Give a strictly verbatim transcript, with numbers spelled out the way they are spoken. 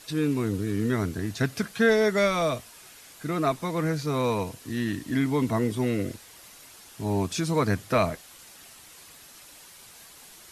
시민 모임도 유명한데 이 재특회가 그런 압박을 해서 이 일본 방송 어, 취소가 됐다.